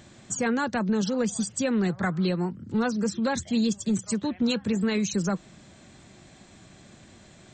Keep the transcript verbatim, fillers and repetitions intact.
Сионата обнажила системную проблему. У нас в государстве есть институт, не признающий закон.